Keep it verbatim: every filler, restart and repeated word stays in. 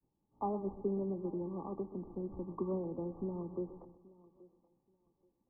All of us being in the video, we're all different shades of gray. There's no this.